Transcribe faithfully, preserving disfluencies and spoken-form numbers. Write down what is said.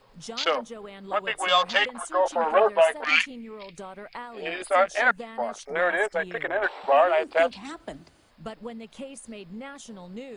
John so, and Joanne Lowitzer had been searching for their seventeen-year-old daughter, Allie, since she vanished last year. There it is. I pick an energy bar and I attach. What happened? But when the case made national news,